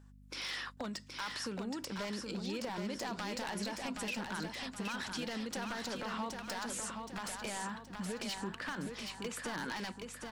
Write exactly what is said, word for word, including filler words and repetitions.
Und absolut, und wenn absolut, jeder wenn Mitarbeiter, also da fängt es ja schon an, also macht jeder Mitarbeiter macht überhaupt jeder das, was er wirklich gut kann? Ist er an einer